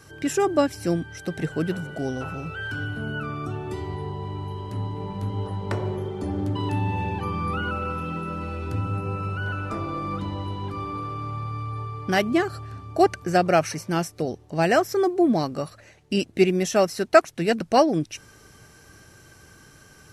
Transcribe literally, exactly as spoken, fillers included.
Пишу обо всем, что приходит в голову. На днях кот, забравшись на стол, валялся на бумагах и перемешал все так, что я до полуночи